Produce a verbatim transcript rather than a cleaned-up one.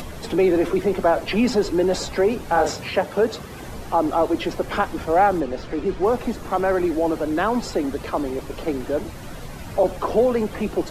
To me, that if we think about Jesus' ministry as shepherd, um, uh, which is the pattern for our ministry, his work is primarily one of announcing the coming of the kingdom, of calling people to